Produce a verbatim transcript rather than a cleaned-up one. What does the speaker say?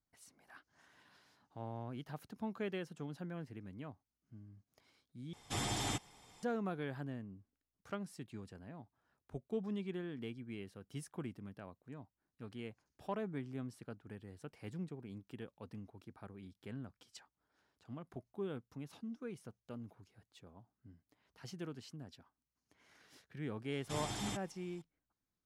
했습니다. 어, 이 다프트 펑크에 대해서 조금 설명을 드리면요. 음, 이 전자 음악을 하는 프랑스 듀오잖아요. 복고 분위기를 내기 위해서 디스코 리듬을 따왔고요. 여기에 퍼렐 윌리엄스가 노래를 해서 대중적으로 인기를 얻은 곡이 바로 이 Get Lucky죠. 정말 복고 열풍의 선두에 있었던 곡이었죠. 음, 다시 들어도 신나죠. 그리고 여기에서 한 가지